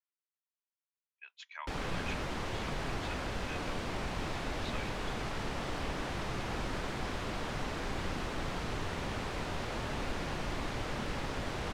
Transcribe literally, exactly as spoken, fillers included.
its calculation.